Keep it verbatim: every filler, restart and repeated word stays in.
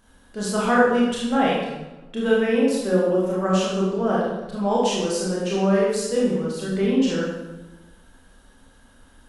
Does the heart leap tonight? Do the veins fill with the rush of the blood, tumultuous in the joy of stimulus or danger?